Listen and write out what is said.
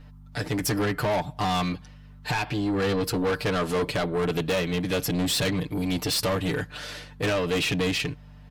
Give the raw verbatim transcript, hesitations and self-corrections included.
I think it's a great call. Um, happy you were able to work in our vocab word of the day. Maybe that's a new segment we need to start here in Elevation Nation.